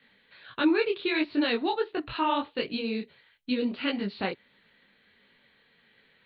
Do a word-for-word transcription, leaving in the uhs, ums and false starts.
I'm really curious to know, what was the path that you you intended to take?